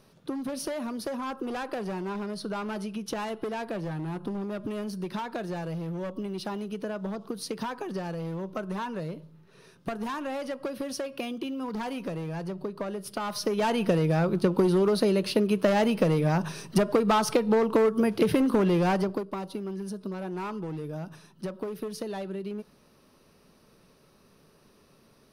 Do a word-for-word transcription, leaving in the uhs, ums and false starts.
तुम फिर से हमसे हाथ मिला कर जाना, हमें सुदामा जी की चाय पिला कर जाना। तुम हमें अपने अंश दिखा कर जा रहे हो, अपनी निशानी की तरह बहुत कुछ सिखा कर जा रहे हो, पर ध्यान रहे पर ध्यान रहे जब कोई फिर से कैंटीन में उधारी करेगा, जब कोई कॉलेज स्टाफ से यारी करेगा, जब कोई जोरों से इलेक्शन की तैयारी करेगा, जब कोई बास्केटबॉल कोर्ट में टिफिन खोलेगा, जब कोई पांचवी मंजिल से तुम्हारा नाम बोलेगा, जब कोई फिर से लाइब्रेरी में